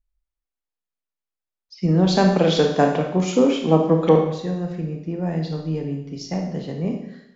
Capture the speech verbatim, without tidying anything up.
Si no s'han presentat recursos, la proclamació definitiva és el dia vint-i-set de gener